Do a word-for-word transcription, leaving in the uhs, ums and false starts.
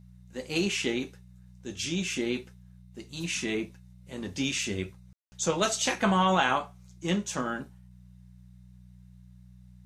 the A shape, the G shape, the E shape, and the D shape. So let's check them all out in turn.